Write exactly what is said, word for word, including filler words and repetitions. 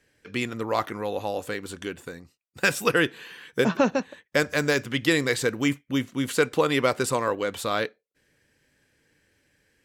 being in the Rock and Roll Hall of Fame is a good thing. That's Larry. And, and and at the beginning they said, we've we've we've said plenty about this on our website.